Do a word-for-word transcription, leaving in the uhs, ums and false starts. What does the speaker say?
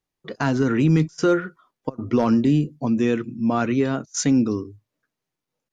As a remixer for Blondie on their "Maria" single.